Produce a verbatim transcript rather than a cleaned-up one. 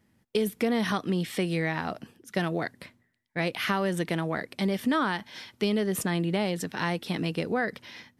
is going to help me figure out it's going to work, right? How is it going to work? And if not, at the end of this ninety days, if I can't make it work,